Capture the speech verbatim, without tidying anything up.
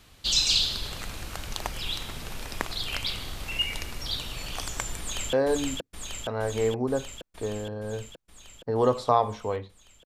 سؤال انا جايبهولك آه، جايبهولك صعب شوية.